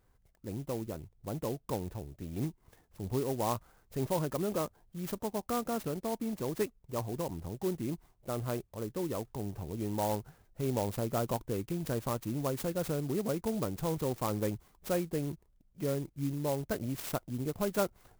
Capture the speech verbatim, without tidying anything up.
領導人揾到共同點。蓬佩奧話：情況係咁樣㗎，二十個國家加上多邊組織，有好多唔同觀點，但係我哋都有共同嘅願望，希望世界各地經濟發展，為世界上每一位公民創造繁榮，制定讓願望得以實現嘅規則。